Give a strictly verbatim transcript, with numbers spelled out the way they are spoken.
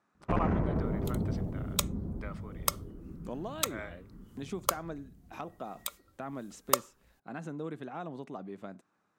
طلع من دوري الفانتسي بتاع دافوري والله. آه. نشوف تعمل حلقة تعمل سبيس عن أحسن دوري في العالم وتطلع بفانتسي.